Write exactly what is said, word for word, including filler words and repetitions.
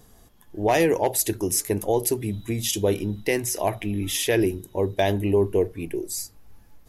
Wire obstacles can also be breached by intense artillery shelling or Bangalore torpedoes.